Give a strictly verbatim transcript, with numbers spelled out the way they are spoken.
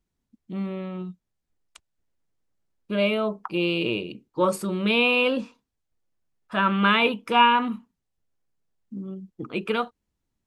Mm, creo que Cozumel, Jamaica, mm, y creo